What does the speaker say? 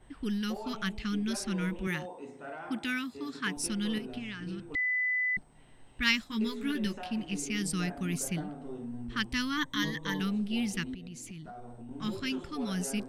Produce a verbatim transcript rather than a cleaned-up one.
ষোল্লশ আঠাৱন্ন চনৰ পৰা সোতৰশ সাত চনলৈকে ৰাজত্ব প্ৰায় সমগ্ৰ দক্ষিণ এছিয়া জয় কৰিছিল। ফাটাৱা আল আলমগীৰ জাপি দিছিল। অসংখ্য মছজিদ